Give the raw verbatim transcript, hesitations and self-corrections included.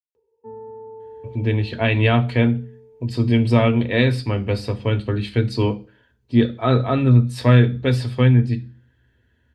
Den ich ein Jahr kenne und zu dem sagen, er ist mein bester Freund, weil ich finde so, die a- anderen zwei beste Freunde, die